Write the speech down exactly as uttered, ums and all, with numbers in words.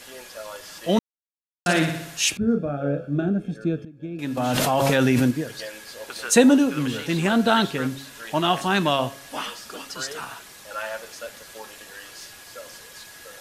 Ohne spürbare, manifestierte Gegenwart auch erleben wirst. Zehn Minuten den Herrn danken und auf einmal, wow, Gott ist da.